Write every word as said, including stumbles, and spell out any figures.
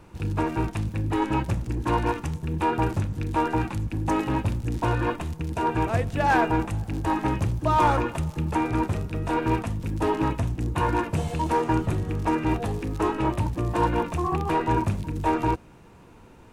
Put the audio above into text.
Hey Jack, Bob.